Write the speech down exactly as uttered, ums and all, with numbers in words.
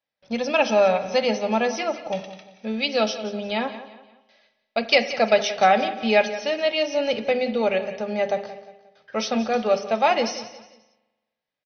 Не размораживала, залезла в морозиловку и увидела, что у меня пакет с кабачками, перцы нарезаны и помидоры. Это у меня так в прошлом году оставались.